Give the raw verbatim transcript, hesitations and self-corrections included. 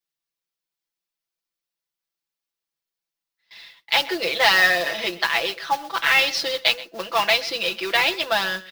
An cứ nghĩ là hiện tại không có ai suy đang vẫn còn đang suy nghĩ kiểu đấy, nhưng mà